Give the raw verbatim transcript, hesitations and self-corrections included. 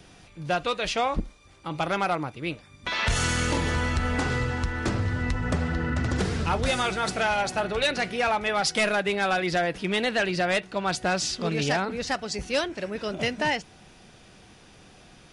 De tot això en parlem ara al matí, vinga. Avui amb els nostres tertulians, aquí a la meva esquerra tinc a l'Elisabet Jiménez. Elisabet, com estàs? Bon curiosa, dia. Curiosa posición, pero muy contenta.